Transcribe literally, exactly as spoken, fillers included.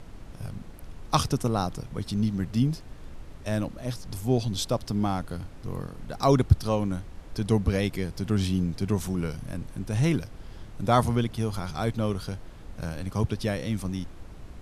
uh, achter te laten wat je niet meer dient. En om echt de volgende stap te maken door de oude patronen te doorbreken, te doorzien, te doorvoelen en, en te helen. En daarvoor wil ik je heel graag uitnodigen. Uh, en ik hoop dat jij een van die